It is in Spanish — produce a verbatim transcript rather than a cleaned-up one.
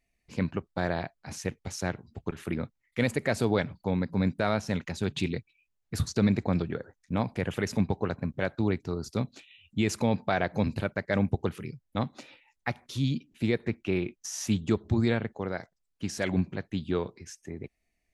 ejemplo, para hacer pasar un poco el frío. Que en este caso, bueno, como me comentabas, en el caso de Chile, es justamente cuando llueve, ¿no? Que refresca un poco la temperatura y todo esto, y es como para contraatacar un poco el frío, ¿no? Aquí, fíjate que si yo pudiera recordar quizá algún platillo este, de